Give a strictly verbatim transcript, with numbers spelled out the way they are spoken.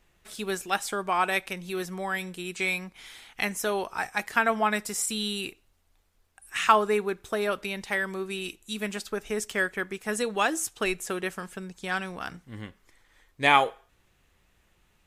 He was less robotic and he was more engaging. And so I, I kind of wanted to see how they would play out the entire movie, even just with his character, because it was played so different from the Keanu one. Mm-hmm. Now,